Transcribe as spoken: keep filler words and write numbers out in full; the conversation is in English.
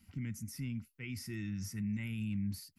documents and seeing faces and names